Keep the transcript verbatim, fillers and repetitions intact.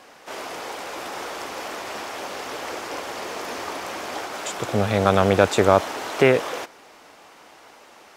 ちょっとこの辺が波立ちがあって、